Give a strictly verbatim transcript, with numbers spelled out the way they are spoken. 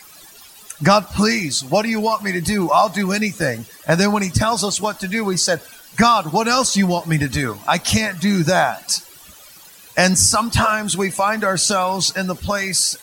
God, please, what do you want me to do? I'll do anything. And then when he tells us what to do, we said, God, what else do you want me to do? I can't do that. And sometimes we find ourselves in the place